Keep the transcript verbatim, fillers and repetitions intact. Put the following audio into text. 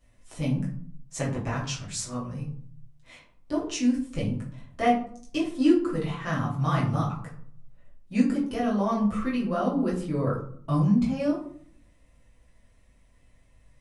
"Think," said the bachelor slowly. "Don't you think that if you could have my luck, you could get along pretty well with your own tail?"